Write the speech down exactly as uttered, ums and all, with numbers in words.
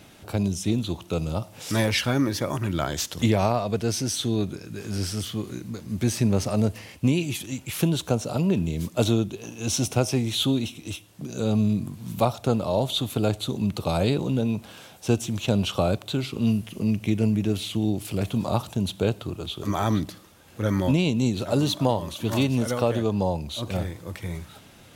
keine Sehnsucht danach. Naja, Schreiben ist ja auch eine Leistung. Ja, aber das ist so, das ist so ein bisschen was anderes. Nee, ich, ich finde es ganz angenehm. Also es ist tatsächlich so, ich, ich ähm, wach dann auf, so vielleicht so um drei und dann setze ich mich an den Schreibtisch und, und gehe dann wieder so vielleicht um acht ins Bett oder so. Am Abend oder morgens? Nee, nee, alles morgens. Wir reden jetzt gerade über morgens. Okay, ja. okay.